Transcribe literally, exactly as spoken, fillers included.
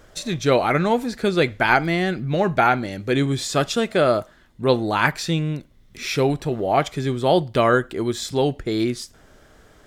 Just a joke. I don't know if it's because like Batman, more Batman, but it was such like a relaxing show to watch because it was all dark. It was slow paced.